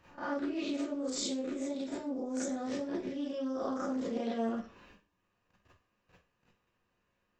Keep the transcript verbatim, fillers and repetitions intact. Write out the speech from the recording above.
Our beautiful moisture represent different walls and automatically they will all come together.